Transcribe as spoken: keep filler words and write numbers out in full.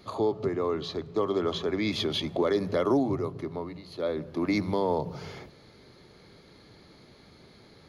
Pero el sector de los servicios y cuarenta rubros que moviliza el turismo